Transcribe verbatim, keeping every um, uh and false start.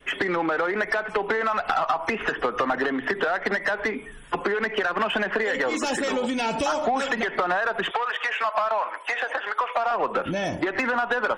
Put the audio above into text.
νούμερο είναι κάτι το οποίο είναι απίστευτο. Το να γκρεμιστεί το ΕΑΚ είναι κάτι το οποίο είναι κεραυνός εν ευθρία για όλους τους σύλλογους. Ακούστηκε στον αέρα της πόλης και ήσουν παρόν. Και είσαι θεσμικός παράγοντας. Ναι. Γιατί δεν αντέδρασες?